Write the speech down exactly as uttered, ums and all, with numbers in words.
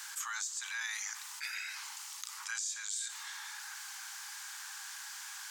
for us today. This is